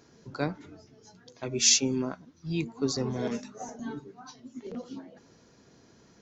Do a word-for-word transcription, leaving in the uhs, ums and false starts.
bwa abishima yikoze mu nda.